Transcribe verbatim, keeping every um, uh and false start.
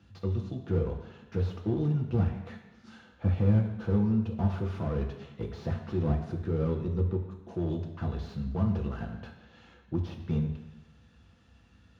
A little girl, dressed all in black, her hair combed off her forehead exactly like the girl in the book called Alice in Wonderland, which had been